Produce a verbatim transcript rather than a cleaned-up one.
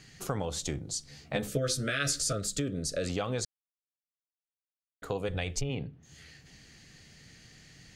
for most students and force masks on students as young as COVID nineteen.